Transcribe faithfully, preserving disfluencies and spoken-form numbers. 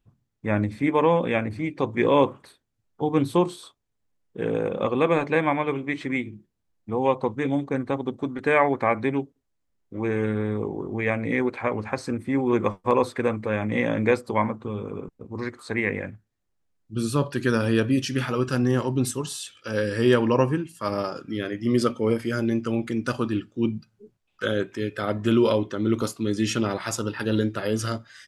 يعني في برا يعني في تطبيقات اوبن سورس، اغلبها هتلاقي معموله بالبي اتش بي، اللي هو تطبيق ممكن تاخد الكود بتاعه وتعدله و... ويعني ايه وتح... وتحسن فيه، ويبقى خلاص كده انت يعني ايه انجزت وعملت بروجكت سريع يعني. بالظبط كده. هي بي اتش بي حلاوتها ان هي اوبن سورس، هي ولارافيل. ف يعني دي ميزه قويه فيها، ان انت ممكن تاخد الكود، آه، ت- تعدله او تعمله كاستمايزيشن على حسب الحاجه اللي انت عايزها.